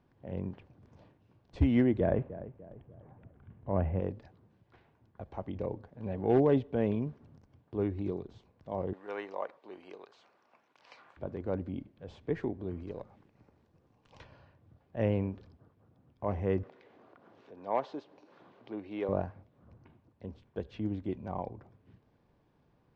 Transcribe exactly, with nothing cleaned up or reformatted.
And two years ago, I had a puppy dog, and they've always been blue heelers. I really like blue heelers, but they've got to be a special blue heeler. And I had the nicest blue heeler, and but she was getting old.